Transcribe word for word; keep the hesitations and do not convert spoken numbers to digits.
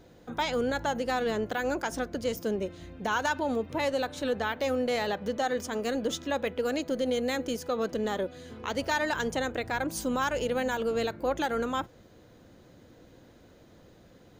పై ఉన్నతాధికారుల యంత్రాంగం కసరత్తు చేస్తుంది. దాదాపు ముప్పై ఐదు లక్షలు దాటే ఉండే లబ్ధిదారుల సంఖ్యను దృష్టిలో పెట్టుకొని తుది నిర్ణయం తీసుకోబోతున్నారు. అధికారుల అంచనా ప్రకారం సుమారు ఇరవై నాలుగు వేల కోట్ల రుణమాఫీ